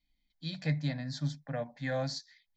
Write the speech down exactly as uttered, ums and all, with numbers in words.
y que tienen sus propios